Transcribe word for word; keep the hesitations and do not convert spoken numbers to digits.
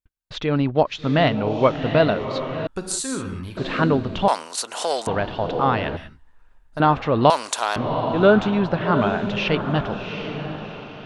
He only watched the men or worked the bellows, but soon he could handle the tongs and haul the red-hot iron. And after a long time, he learned to use the hammer and to shape metal.